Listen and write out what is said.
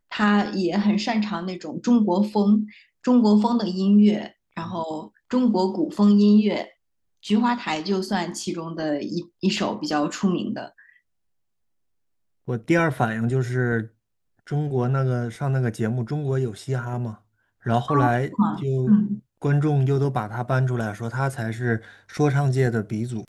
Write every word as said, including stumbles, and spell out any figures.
他也很擅长那种中国风、中国风的音乐，然后中国古风音乐，菊花台就算其中的一一首比较出名的。我第二反应就是中国那个上那个节目《中国有嘻哈》嘛，然后后来啊，就嗯。观众就都把他搬出来说他才是说唱界的鼻祖。